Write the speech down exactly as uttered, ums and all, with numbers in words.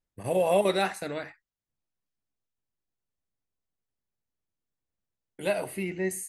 ما هو هو ده احسن واحد. لا وفي لسه